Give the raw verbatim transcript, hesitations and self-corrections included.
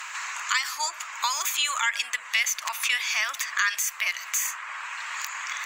I hope all of you are in the best of your health and spirits.